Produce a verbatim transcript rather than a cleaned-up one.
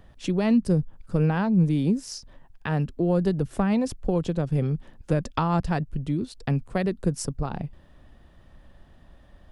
She went to Colnaghi's and ordered the finest portrait of him that art had produced and credit could supply.